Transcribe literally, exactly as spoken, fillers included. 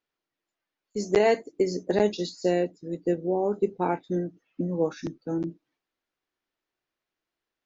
His death is registered with the War Department in Washington.